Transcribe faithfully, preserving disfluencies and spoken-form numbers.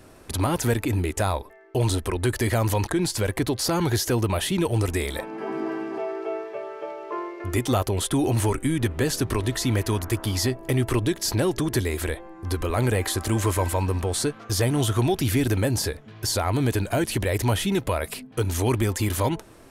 Het maatwerk in metaal. Onze producten gaan van kunstwerken tot samengestelde machineonderdelen. Dit laat ons toe om voor u de beste productiemethode te kiezen en uw product snel toe te leveren. De belangrijkste troeven van Van den Bossche zijn onze gemotiveerde mensen, samen met een uitgebreid machinepark. Een voorbeeld hiervan